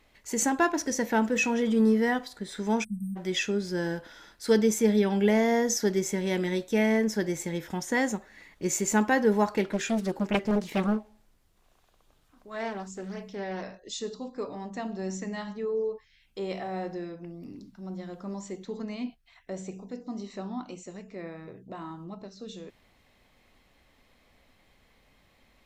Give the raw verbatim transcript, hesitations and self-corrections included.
C'est sympa parce que ça fait un peu changer d'univers, parce que souvent je regarde des choses, euh, soit des séries anglaises, soit des séries américaines, soit des séries françaises, et c'est sympa de voir quelque chose de complètement différent. Ouais, alors c'est vrai que je trouve qu'en termes de scénario et euh, de hum, comment dire comment c'est tourné, euh, c'est complètement différent et c'est vrai que ben moi perso je